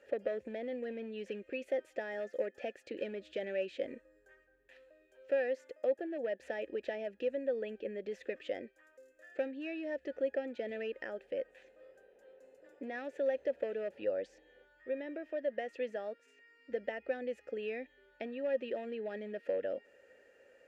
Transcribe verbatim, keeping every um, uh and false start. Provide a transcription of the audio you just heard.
for both men and women using preset styles or text-to-image generation. First, open the website, which I have given the link in the description. From here you have to click on Generate Outfits. Now select a photo of yours. Remember, for the best results, the background is clear and you are the only one in the photo.